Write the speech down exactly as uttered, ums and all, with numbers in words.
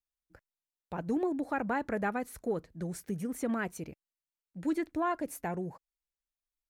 Подумал Бухарбай продавать скот, да устыдился матери. Будет плакать старуха.